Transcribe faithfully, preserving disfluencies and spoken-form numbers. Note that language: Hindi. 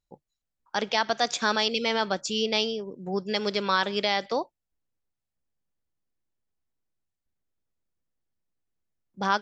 और क्या पता छह महीने में मैं बची ही नहीं, भूत ने मुझे मार गिराया तो। भाग